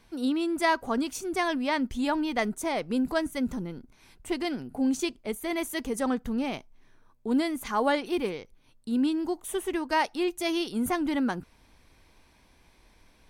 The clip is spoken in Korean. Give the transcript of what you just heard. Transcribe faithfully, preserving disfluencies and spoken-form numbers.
이민자 권익 신장을 위한 비영리 단체 민권센터는 최근 공식 에스엔에스 계정을 통해 오는 사월 일일 이민국 수수료가 일제히 인상되는 만큼